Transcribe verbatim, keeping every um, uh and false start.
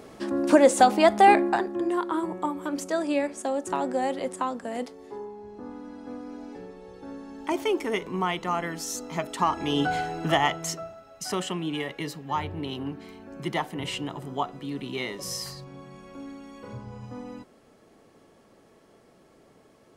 Put a selfie out there? Uh, no, oh, I'm still here, so it's all good, it's all good. I think that my daughters have taught me that social media is widening the definition of what beauty is.